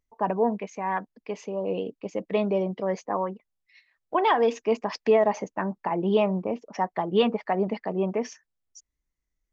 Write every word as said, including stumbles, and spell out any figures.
carbón que se, ha- que se, que se prende dentro de esta olla. Una vez que estas piedras están calientes, o sea, calientes, calientes, calientes,